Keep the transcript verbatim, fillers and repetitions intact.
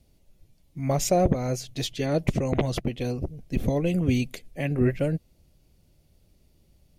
Massa was discharged from hospital the following week and returned.